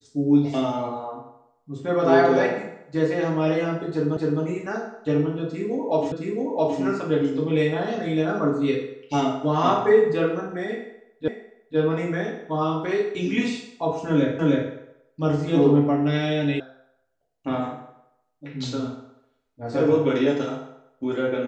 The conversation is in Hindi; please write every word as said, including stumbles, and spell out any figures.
स्कूल्स। हाँ। उसमें वो बताया तो होता है है। कि जैसे हमारे यहाँ पे जर्मन जर्मनी ना, जर्मन जो थी वो ऑप्शनल हम्म। सब्जेक्ट, हम्म। तुम्हें लेना है या नहीं लेना मर्जी है। हाँ। वहां हाँ। पे जर्मन में, जर्मनी में वहां पे इंग्लिश ऑप्शनल है, मर्जी है ओ। तुम्हें पढ़ना है या नहीं। हाँ। अच्छा। हम्म, ऐसा यार था। बहुत बढ़िया था पूरा